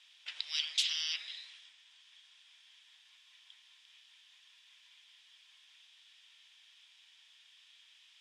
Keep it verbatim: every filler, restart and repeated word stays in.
One time,